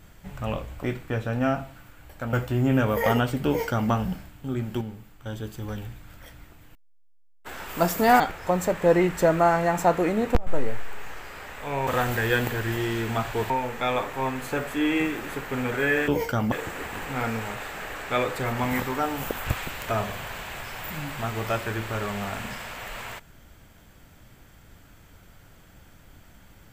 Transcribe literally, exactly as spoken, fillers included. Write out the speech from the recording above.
Kalau biasanya karena dingin apa panas itu gampang ngelintung bahasa Jawanya. Masnya konsep dari jamaah yang satu ini itu apa ya? Oh, randaian dari mahkota. Oh, kalau konsep sih sebenarnya itu gampang. Nganu Mas. Kalau jamang itu kan tam. Hmm. Mahkota dari barongan.